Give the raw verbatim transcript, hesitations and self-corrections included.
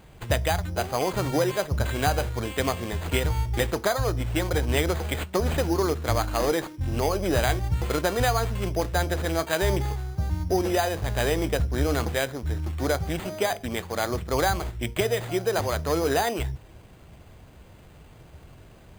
Dakar, las famosas huelgas ocasionadas por el tema financiero, le tocaron los diciembres negros que estoy seguro los trabajadores no olvidarán, pero también avances importantes en lo académico. Unidades académicas pudieron ampliar su infraestructura física y mejorar los programas. ¿Y qué decir del laboratorio Lania?